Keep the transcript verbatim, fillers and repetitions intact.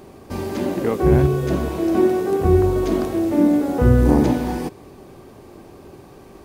You okay?